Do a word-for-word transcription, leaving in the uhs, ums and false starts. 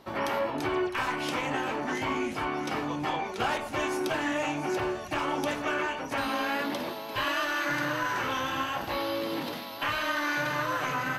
I cannot breathe. Lifeless things. Down with my time. Ah, ah.